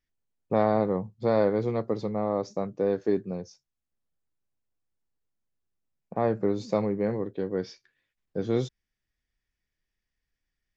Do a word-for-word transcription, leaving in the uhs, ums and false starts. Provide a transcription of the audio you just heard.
Claro, o sea, eres una persona bastante de fitness. Ay, pero eso está muy bien porque pues eso es